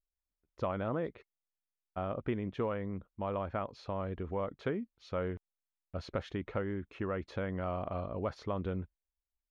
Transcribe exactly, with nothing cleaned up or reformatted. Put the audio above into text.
dynamic. Uh, I've been enjoying my life outside of work too, so especially co-curating a, a West London